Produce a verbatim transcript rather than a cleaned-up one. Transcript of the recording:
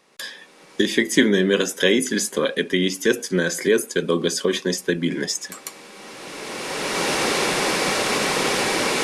Эффективное миростроительство — это естественное следствие долгосрочной стабильности.